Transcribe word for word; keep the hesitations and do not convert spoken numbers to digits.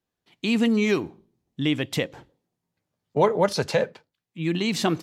Even you leave a tip. What? What's a tip? You leave something